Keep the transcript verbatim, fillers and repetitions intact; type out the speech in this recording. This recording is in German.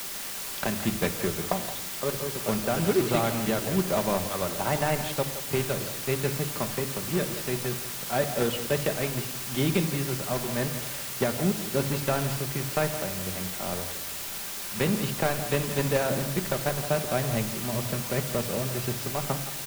kein Feedback für bekommt. Und dann würde ich sagen, ja gut, aber, aber nein, nein, stopp, Peter, ich rede jetzt nicht konkret von dir, ich rede jetzt, äh, spreche eigentlich gegen dieses Argument, ja gut, dass ich da nicht so viel Zeit reingehängt habe. Wenn, ich kein, wenn, wenn der Entwickler keine Zeit reinhängt, um aus dem Projekt was Ordentliches zu machen,